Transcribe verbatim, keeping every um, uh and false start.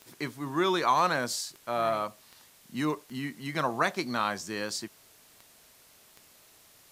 if we're really honest, uh, right. you, you, you're going to recognize this. If